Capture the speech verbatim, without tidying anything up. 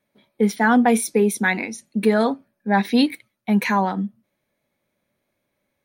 is found by space miners Gil, Rafik, and Callum.